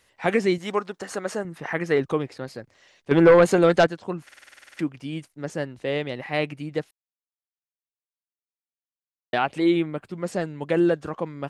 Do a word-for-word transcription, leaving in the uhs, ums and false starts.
حاجه زي دي برضو بتحصل مثلا في حاجه زي الكوميكس مثلا، فاهم؟ اللي هو مثلا لو انت هتدخل في شو جديد مثلا، فاهم يعني حاجه جديده، هتلاقي مكتوب مثلا مجلد رقم